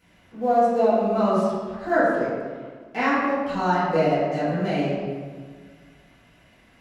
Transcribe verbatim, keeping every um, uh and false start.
was the most perfect apple pie bed ever made.